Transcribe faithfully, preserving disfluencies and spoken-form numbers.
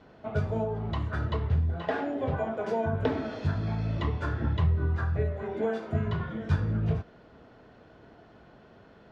On the coast, move up on the water. eighty twenty